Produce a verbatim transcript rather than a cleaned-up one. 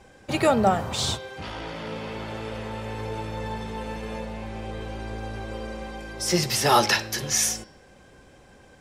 biri göndermiş. Siz bizi aldattınız.